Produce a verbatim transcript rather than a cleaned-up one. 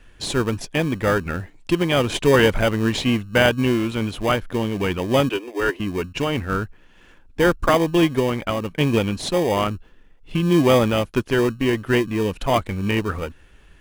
servants and the gardener, giving out a story of having received bad news and his wife going away to London, where he would join her. They're probably going out of England, and so on. He knew well enough that there would be a great deal of talk in the neighborhood.